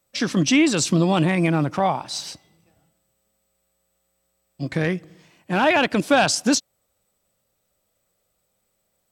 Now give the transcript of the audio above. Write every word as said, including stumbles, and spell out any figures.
picture from Jesus from the one hanging on the cross. Okay? And I got to confess, this